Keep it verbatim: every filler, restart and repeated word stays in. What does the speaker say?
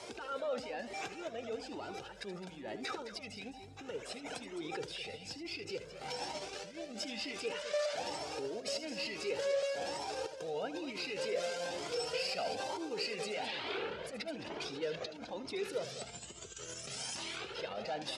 大冒险，热门游戏玩法注入原创剧情，每天进入一个全新世界，运气世界、无限世界、博弈世界、守护世界，在这里体验不同角色，挑战